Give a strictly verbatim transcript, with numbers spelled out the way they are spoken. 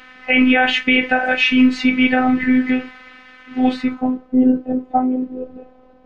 Ein Jahr später erschien sie wieder am Hügel, wo sie von Bill empfangen wurde.